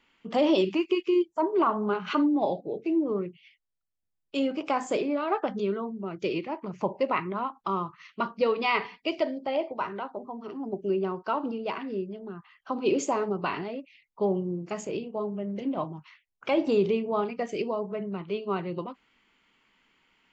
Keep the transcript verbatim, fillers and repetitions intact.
thể hiện cái cái cái tấm lòng mà hâm mộ của cái người yêu cái ca sĩ đó rất là nhiều luôn, mà chị rất là phục cái bạn đó. ờ, Mặc dù nha cái kinh tế của bạn đó cũng không hẳn là một người giàu có như giả gì, nhưng mà không hiểu sao mà bạn ấy cùng ca sĩ Quang Vinh đến độ mà cái gì liên quan đến ca sĩ Quang Vinh mà đi ngoài đường mà bắt